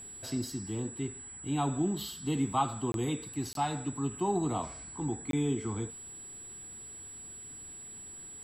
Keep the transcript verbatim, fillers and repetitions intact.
esse incidente em alguns derivados do leite que saem do produtor rural, como queijo,